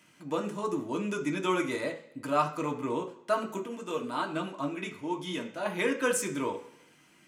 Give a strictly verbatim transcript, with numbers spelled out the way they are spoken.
ಬಂದ್ ಹೋದ್ ಒಂದು ದಿನದೊಳಗೆ ಗ್ರಾಹಕರೊಬ್ರು ತಮ್ಮ ಕುಟುಂಬದವ್ರನ್ನ ನಮ್ ಅಂಗಡಿಗೆ ಹೋಗಿ ಅಂತ ಹೇಳ್ ಕಳ್ಸಿದ್ರು.